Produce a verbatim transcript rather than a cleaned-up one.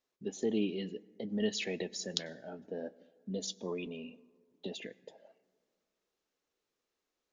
The city is administrative center of the Nisporeni District.